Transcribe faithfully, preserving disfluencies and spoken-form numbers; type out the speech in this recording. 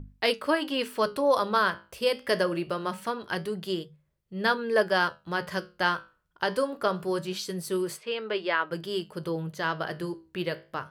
ꯑꯩꯈꯣꯏꯒꯤ ꯐꯣꯇꯣ ꯑꯃ ꯊꯦꯠꯀꯗꯧꯔꯤꯕ ꯃꯐꯝ ꯑꯗꯨꯒꯤ ꯅꯝꯂꯒ ꯃꯊꯛꯇ ꯑꯗꯨꯝ ꯀꯝꯄꯣꯖꯤꯁꯟꯁꯨ ꯁꯦꯝꯕ ꯌꯥꯕꯒꯤ ꯈꯨꯗꯣꯡꯆꯥꯕ ꯑꯗꯨ ꯄꯤꯔꯛꯄ꯫